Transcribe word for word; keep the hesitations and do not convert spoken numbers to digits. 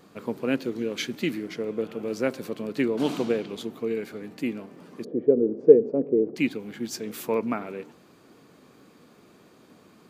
La componente del comitato scientifico, cioè Roberto Barzatti, ha fatto un articolo molto bello sul Corriere Fiorentino, esplicando il senso, anche il titolo, una giustizia informale.